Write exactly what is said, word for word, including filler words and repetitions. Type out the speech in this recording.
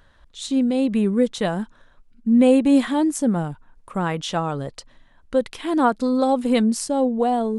"She may be richer, may be handsomer," cried Charlotte, "but cannot love him so well.